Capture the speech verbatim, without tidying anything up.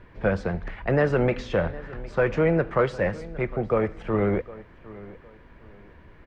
person, and there's a mixture. So during the process, people go through